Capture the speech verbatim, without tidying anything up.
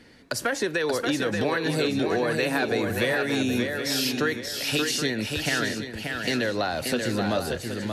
Especially if they were Especially either born in Haiti or, or they have a very, very strict Haitian parent in their lives, such as a mother.